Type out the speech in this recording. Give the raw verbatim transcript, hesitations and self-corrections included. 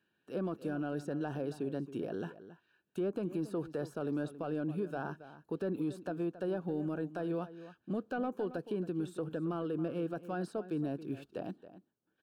emotionaalisen läheisyyden tiellä. Tietenkin suhteessa oli myös paljon hyvää, kuten ystävyyttä ja huumorintajua, mutta lopulta kiintymyssuhdemallimme eivät vain sopineet yhteen.